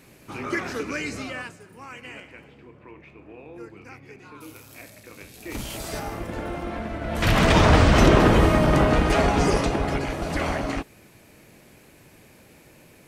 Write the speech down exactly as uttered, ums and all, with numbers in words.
Get your lazy ass in line A! Attempts to approach the wall will be considered an act of escape. You're gonna die!